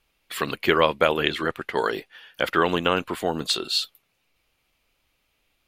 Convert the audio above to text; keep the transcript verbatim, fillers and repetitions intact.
from the Kirov Ballet's repertory after only nine performances.